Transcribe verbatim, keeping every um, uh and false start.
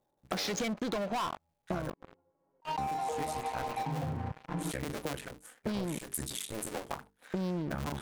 实现自动化。嗯，学习它的学习的过程，嗯，使自己实现自动化。嗯，然后